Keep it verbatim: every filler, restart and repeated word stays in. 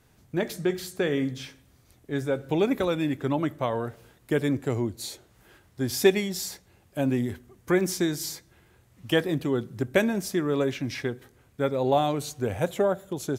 Next big stage is that political and economic power get in cahoots. The cities and the princes get into a dependency relationship that allows the hierarchical system